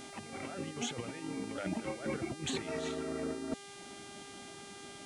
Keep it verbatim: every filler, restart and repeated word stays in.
Ràdio Sabadell noranta-quatre punt sis.